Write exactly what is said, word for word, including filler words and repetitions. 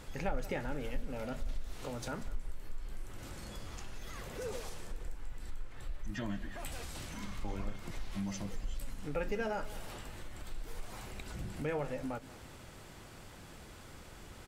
Es la hostia Nami, eh, la verdad. Como Cham. Yo me pico. Vuelve con vosotros. Retirada. Voy a guardar. Vale.